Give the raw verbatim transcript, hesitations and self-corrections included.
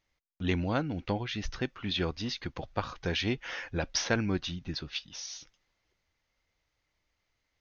Les moines ont enregistré plusieurs disques pour partager la psalmodie des offices.